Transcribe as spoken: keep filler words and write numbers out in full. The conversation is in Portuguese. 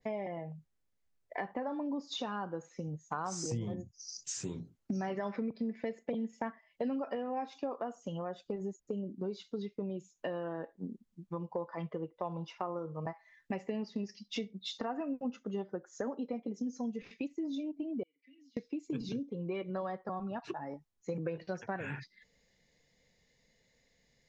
É, até dá uma angustiada, assim, sabe? Mas, Sim, sim. mas é um filme que me fez pensar. Eu não, go- eu acho que eu, assim, eu acho que existem dois tipos de filmes, ah, vamos colocar intelectualmente falando, né? Mas tem os filmes que te, te trazem algum tipo de reflexão e tem aqueles filmes que são difíceis de entender. Filmes difíceis de entender não é tão a minha praia, sendo bem transparente.